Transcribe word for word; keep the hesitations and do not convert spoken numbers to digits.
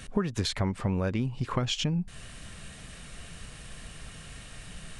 Where did this come from, Letty? He questioned.